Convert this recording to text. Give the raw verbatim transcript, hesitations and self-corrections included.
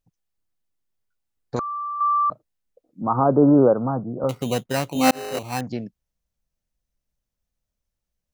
तो महादेवी वर्मा जी और सुभद्रा कुमारी चौहान जी